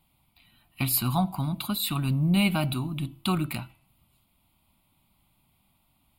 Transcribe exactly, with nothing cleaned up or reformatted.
Elle se rencontre sur le Nevado de Toluca.